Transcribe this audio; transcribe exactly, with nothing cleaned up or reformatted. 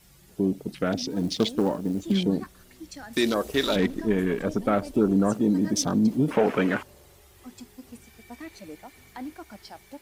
på, på tværs af en så stor organisation. Det er nok heller ikke, øh, altså der støder vi nok ind i de samme udfordringer.